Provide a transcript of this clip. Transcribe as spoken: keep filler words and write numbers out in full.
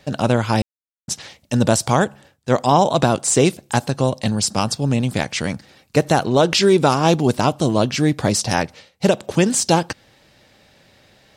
and other high brands. And the best part? They're all about safe, ethical, and responsible manufacturing. Get that luxury vibe without the luxury price tag. Hit up quince dot com.